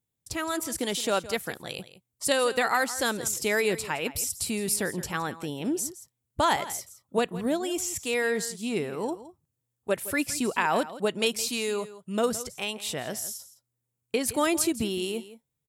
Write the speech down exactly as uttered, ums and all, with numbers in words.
talents is going to show up differently. So there are some stereotypes to certain talent themes, but what really scares you, what freaks you out, what makes you most anxious is going to be